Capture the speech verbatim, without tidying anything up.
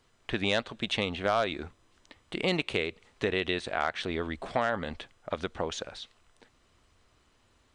to the enthalpy change value to indicate that it is actually a requirement of the process.